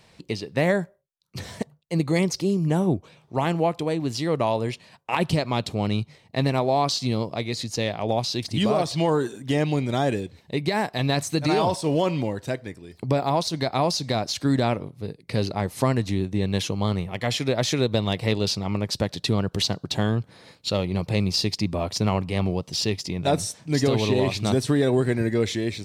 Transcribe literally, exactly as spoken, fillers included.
Is it there? In the grand scheme, no. Ryan walked away with zero dollars. I kept my twenty, and then I lost, you know, I guess you'd say I lost sixty you bucks. You lost more gambling than I did. It got, and that's the and deal. I also won more, technically. But I also got I also got screwed out of it because I fronted you the initial money. Like I should I should have been like, hey, listen, I'm gonna expect a two hundred percent return. So, you know, pay me sixty bucks, then I would gamble with the sixty, and then that's negotiations. That's where you gotta work on your negotiations.